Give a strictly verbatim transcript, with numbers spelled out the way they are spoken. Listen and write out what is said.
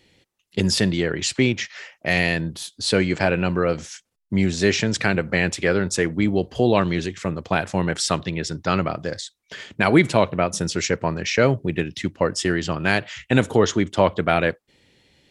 incendiary speech. And so you've had a number of musicians kind of band together and say, we will pull our music from the platform if something isn't done about this. Now, we've talked about censorship on this show. We did a two-part series on that. And of course, we've talked about it